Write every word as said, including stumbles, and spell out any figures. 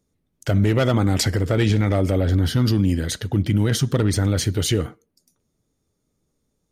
També va demanar al Secretari General de les Nacions Unides que continués supervisant la situació.